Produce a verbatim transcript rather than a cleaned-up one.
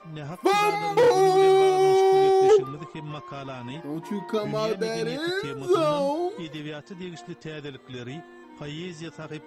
Don't you come out that end zone. Edebiyatı değişli teğdelikleri, poeziya sahip